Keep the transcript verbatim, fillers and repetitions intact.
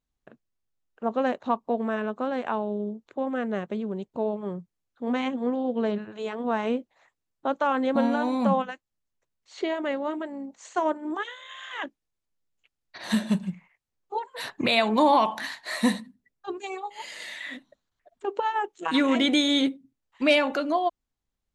เราก็เลย พอกรงมาเราก็เลยเอาพวกมันน่ะไปอยู่ในกรง ทั้งแม่ทั้งลูกเลยเลี้ยงไว้ แล้วตอนนี้อ๋มันเริ่มโตอ แล้ว เชื่อไหมว่ามันซนมาก วุ่น แมวงอก เออ แมว จะบ้าตาอยู่ย ดี ๆ แมวก็งอก